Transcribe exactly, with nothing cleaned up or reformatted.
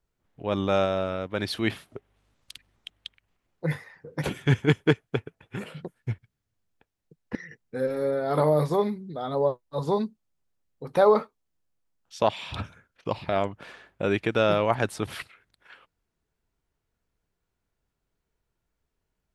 ولا بني سويف؟ آه، انا اظن انا اظن اوتاوا. صح. صح يا عم. ادي كده واحد صفر.